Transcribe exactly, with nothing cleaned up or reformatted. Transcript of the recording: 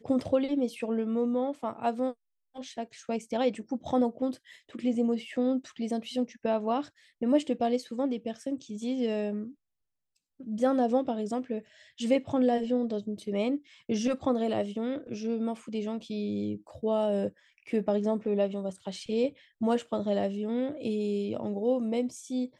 contrôler, mais sur le moment, enfin, avant chaque choix et cetera et du coup, prendre en compte toutes les émotions, toutes les intuitions que tu peux avoir. Mais moi, je te parlais souvent des personnes qui disent, hem, bien avant, par exemple, «Je vais prendre l'avion dans une semaine, je prendrai l'avion, je m'en fous des gens qui croient, heu, que, par exemple, l'avion va se crasher. Moi, je prendrai l'avion» et en gros, même si